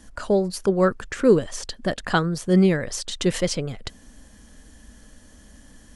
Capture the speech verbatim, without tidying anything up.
holds the work truest that comes the nearest to fitting it.